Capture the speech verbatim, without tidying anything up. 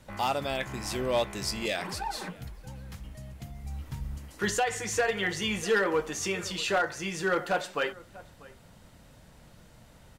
Automatically zero out the Z-axis. Precisely setting your Z zero with the C N C Shark Z zero touch plate.